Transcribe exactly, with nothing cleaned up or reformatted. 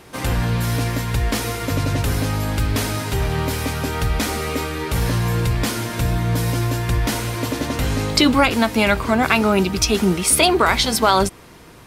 To brighten up the inner corner, I'm going to be taking the same brush as well as